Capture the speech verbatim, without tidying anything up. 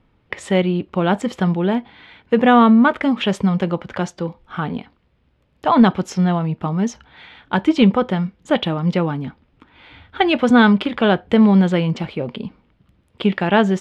serii Polacy w Stambule wybrałam matkę chrzestną tego podcastu, Hanię. To ona podsunęła mi pomysł, a tydzień potem zaczęłam działania. Hanię poznałam kilka lat temu na zajęciach jogi. Kilka razy